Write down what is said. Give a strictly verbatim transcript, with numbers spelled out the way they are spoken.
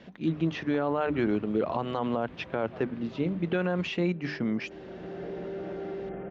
çok ilginç rüyalar görüyordum. Böyle anlamlar çıkartabileceğim. Bir dönem şey düşünmüştüm.